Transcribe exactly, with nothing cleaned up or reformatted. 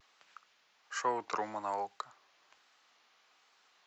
шоу трумана окко